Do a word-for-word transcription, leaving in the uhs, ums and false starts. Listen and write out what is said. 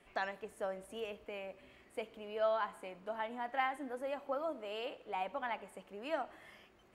También es que en sí este, se escribió hace dos años atrás, entonces había juegos de la época en la que se escribió.